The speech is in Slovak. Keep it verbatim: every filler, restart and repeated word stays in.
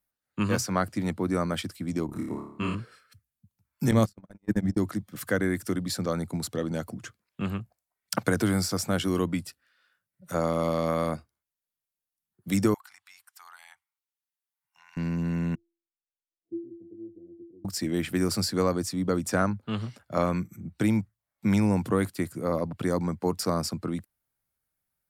Uh-huh. Ja som aktívne podielam na všetky videoklipy. Uh-huh. Nemal som ani jeden videoklip v kariére, ktorý by som dal niekomu spraviť na kľúč. Uh-huh. Pretože som sa snažil robiť uh, videoklipy, ktoré mm, vieš, vedel som si veľa vecí vybaviť sám. Uh-huh. Um, pri minulom projekte, alebo pri albume Porcelán som prvý